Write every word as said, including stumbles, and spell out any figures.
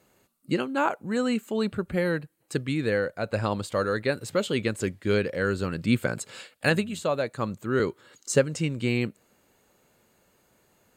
you know, not really fully prepared to be there at the helm of starter again, especially against a good Arizona defense. And I think you saw that come through. seventeen game